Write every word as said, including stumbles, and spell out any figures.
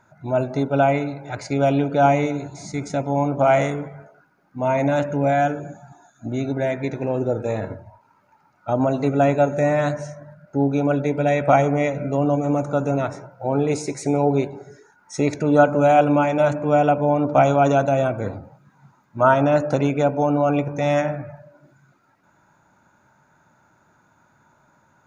Multiply x की value क्या आई six upon five minus twelve big bracket close करते हैं। अब मल्टीप्लाई करते हैं, टू की मल्टीप्लाई फाइव में दोनों में मत कर देना, ओनली सिक्स में होगी। सिक्स टू या twelve minus twelve upon five आ जाता है यहाँ पे, माइनस थ्री के अपॉन वन लिखते हैं,